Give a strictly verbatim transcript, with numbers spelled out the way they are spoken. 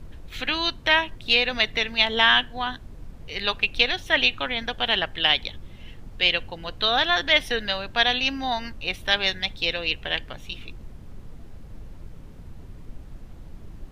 fruta, quiero meterme al agua, lo que quiero es salir corriendo para la playa. Pero como todas las veces me voy para Limón, esta vez me quiero ir para el Pacífico.